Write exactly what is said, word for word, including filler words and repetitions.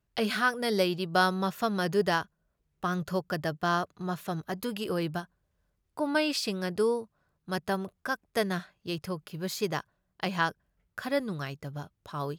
ꯑꯩꯍꯥꯛꯅ ꯂꯩꯔꯤꯕ ꯃꯐꯝ ꯑꯗꯨꯗ ꯄꯥꯡꯊꯣꯛꯀꯗꯕ ꯃꯐꯝ ꯑꯗꯨꯒꯤ ꯑꯣꯏꯕ ꯀꯨꯝꯃꯩꯁꯤꯡ ꯑꯗꯨ ꯃꯇꯝ ꯀꯛꯇꯅ ꯌꯩꯊꯣꯛꯈꯤꯕꯁꯤꯗ ꯑꯩꯍꯥꯛ ꯈꯔ ꯅꯨꯡꯉꯥꯏꯇꯕ ꯐꯥꯎꯢ ꯫